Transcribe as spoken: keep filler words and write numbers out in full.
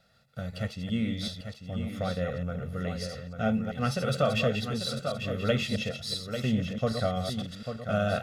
Uh, category to use on Friday at the moment of release. Um, and I said at the start of the show, this was a relationship-themed podcast. Uh,